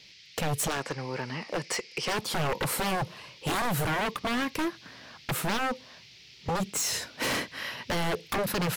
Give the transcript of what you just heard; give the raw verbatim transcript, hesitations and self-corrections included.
Ik ga iets laten horen. Hè. Het gaat jou ofwel heel vrouwelijk maken, ofwel niet. Uh, het komt vanaf